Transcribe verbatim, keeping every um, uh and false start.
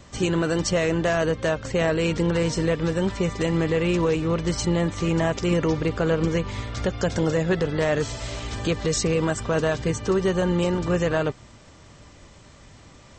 Sinemadan çäginde adatda syýaly dinleýijilerimizin seslenmeleri we ýurt içinden synatly rubrikalarymyzy dikkatiňize hödürläris. Gepleşigi Moskwadaky studiýadan men Gözel alyp